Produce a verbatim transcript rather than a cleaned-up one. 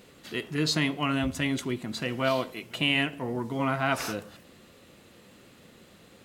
it, this ain't one of them things we can say, well, it can't, or we're going to have to